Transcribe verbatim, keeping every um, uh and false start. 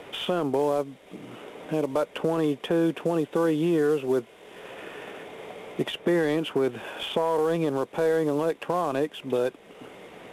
symbol. I've had about twenty-two, twenty-three years with experience with soldering and repairing electronics, but